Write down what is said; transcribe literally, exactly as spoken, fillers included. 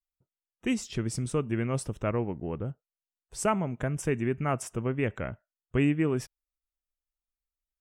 тысяча восемьсот девяносто второго года, в самом конце девятнадцатого века, появилась